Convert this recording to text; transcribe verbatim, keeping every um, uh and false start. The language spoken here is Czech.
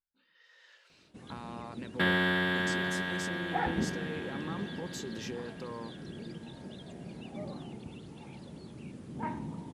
A nebo já si nejsem jistý, já mám pocit, že je to